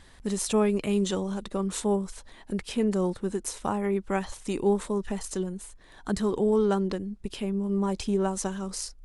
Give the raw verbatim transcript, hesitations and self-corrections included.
The destroying angel had gone forth and kindled with its fiery breath the awful pestilence, until all London became one mighty lazar house.